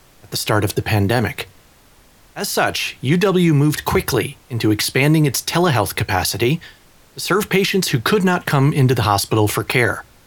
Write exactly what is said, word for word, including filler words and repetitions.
at the start of the pandemic. As such, U W moved quickly into expanding its telehealth capacity to serve patients who could not come into the hospital for care.